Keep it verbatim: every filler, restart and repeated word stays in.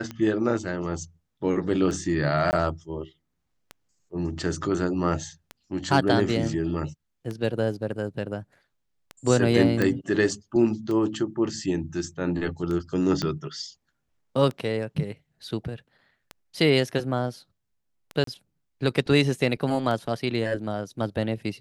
las piernas, además, por velocidad, por, por muchas cosas más, muchos Ah, también. beneficios más. Es verdad, es verdad, es verdad. Bueno, y Setenta y en... tres punto ocho por ciento están de acuerdo con nosotros. Ok, ok, súper. Sí, es que es más, pues, lo que tú dices tiene como más facilidades, más, más beneficios.